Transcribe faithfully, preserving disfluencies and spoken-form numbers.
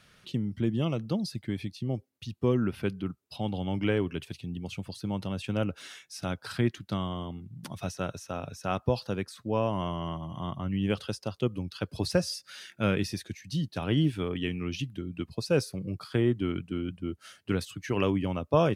qui me plaît bien là-dedans, c'est qu'effectivement, People, le fait de le prendre en anglais, au-delà du fait qu'il y a une dimension forcément internationale, ça crée tout un... Enfin, ça, ça, ça apporte avec soi un, un, un univers très start-up, donc très process. Euh, et c'est ce que tu dis, tu arrives, il y a une logique de, de process. On, on crée de, de, de, de la structure là où il n'y en a pas, et